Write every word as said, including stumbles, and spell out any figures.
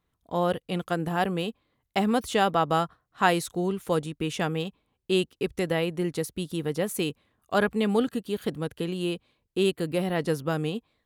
اور ان قندھار میں احمد شاہ بابا ہائی اسکول فوجی پیشہ میں ایک ابتدائی دلچسپی کی وجہ سے اور اپنے ملک کی خدمت کے لیے ایک گہرا جذبہ میں